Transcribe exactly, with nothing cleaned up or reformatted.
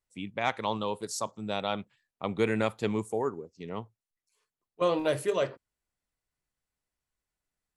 feedback, and I'll know if it's something that I'm I'm good enough to move forward with, you know? Well, and I feel like